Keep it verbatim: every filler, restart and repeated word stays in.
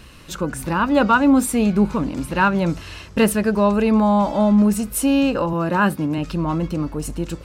zdravlja, bavimo se i duhovnim zdravljem. Pre svega govorimo o muzici, o raznim nekim momentima koji se tiču